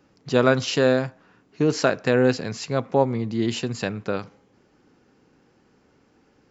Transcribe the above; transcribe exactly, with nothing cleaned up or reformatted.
Jalan Shaer, Hillside Terrace and Singapore Mediation Centre